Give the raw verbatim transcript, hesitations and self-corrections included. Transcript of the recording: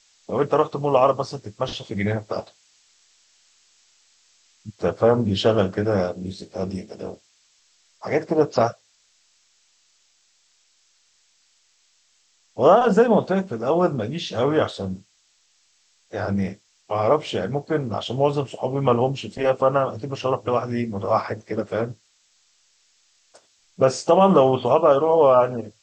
لو انت رحت مول العرب مثلا تتمشى في الجنينه بتاعته، انت فاهم، بيشغل كده ميوزك هاديه كده، حاجات كده تساعد. وزي ما قلت لك في الاول ماليش قوي، عشان يعني ما اعرفش يعني، ممكن عشان معظم صحابي ما لهمش فيها، فانا اكيد مش هروح لوحدي متوحد كده، فاهم. بس طبعا لو صحابي هيروحوا يعني.